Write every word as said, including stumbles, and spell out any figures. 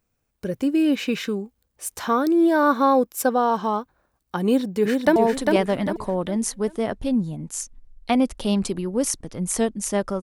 प्रतिवेशिषु स्थानीयाः उत्सवाः अनिर्दिष्टम् altogether in accordance with their opinions, and it came to be whispered in certain circles